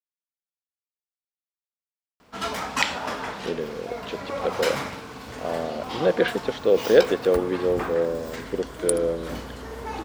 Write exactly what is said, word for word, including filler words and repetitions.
или что-то типа такого. И напишите, что привет, я тебя увидел в группе